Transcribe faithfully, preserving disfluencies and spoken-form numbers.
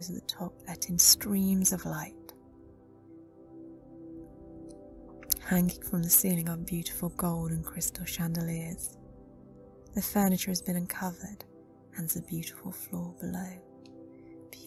at the top, letting streams of light hanging from the ceiling on beautiful gold and crystal chandeliers. The furniture has been uncovered, and there's a beautiful floor below.